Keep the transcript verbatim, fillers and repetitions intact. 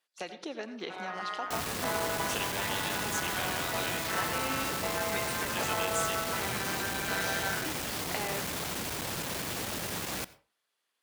Salut Kevin, bienvenue à Mange Papa. Salut Marilyn, salut Marilyn. Oui, c'est plaisir d'être ici.